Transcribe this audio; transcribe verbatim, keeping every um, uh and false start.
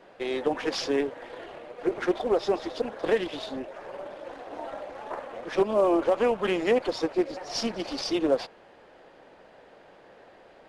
Et donc j'essaie. Je, je trouve la science-fiction très difficile. Je me, j'avais oublié que c'était si difficile la